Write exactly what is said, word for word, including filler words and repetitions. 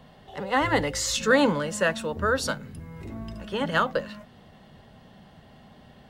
I mean, I'm an extremely sexual person. I can't help it.